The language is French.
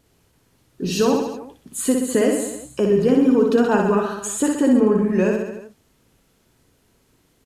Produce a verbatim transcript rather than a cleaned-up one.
Jean Tsetsès est le dernier auteur à avoir certainement lu l'œuvre